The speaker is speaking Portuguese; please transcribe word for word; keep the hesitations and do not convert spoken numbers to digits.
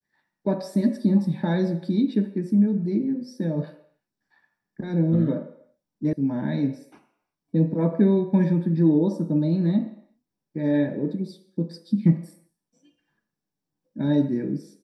quatrocentos, quinhentos reais o kit. Eu fiquei assim, meu Deus do céu, Uhum. caramba. E é mais. Tem o próprio conjunto de louça também, né? Que é outros, outros quinhentos. Ai, Deus.